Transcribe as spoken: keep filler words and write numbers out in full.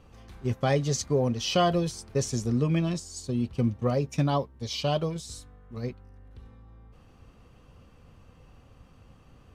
If I just go on the shadows, this is the luminous, so you can brighten out the shadows, right?